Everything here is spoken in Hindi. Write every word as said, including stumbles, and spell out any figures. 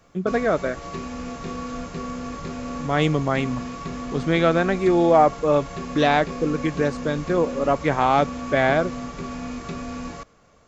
तुम्हें पता क्या होता है? Mime mime. उसमें क्या होता है ना कि वो आप ब्लैक कलर की ड्रेस पहनते हो और आपके हाथ पैर